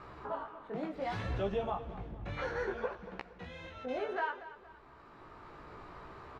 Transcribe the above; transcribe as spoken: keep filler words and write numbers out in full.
什么意思呀？交接嘛。什么意思啊？